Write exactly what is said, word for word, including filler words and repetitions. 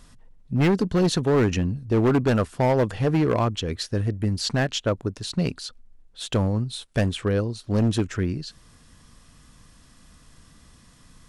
Near the place of origin, there would have been a fall of heavier objects that had been snatched up with the snakes. Stones, fence rails, limbs of trees.